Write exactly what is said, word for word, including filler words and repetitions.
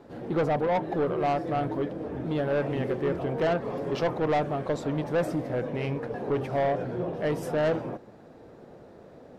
Igazából akkor látnánk, hogy milyen eredményeket értünk el, és akkor látnánk azt, hogy mit veszíthetnénk, hogyha egyszer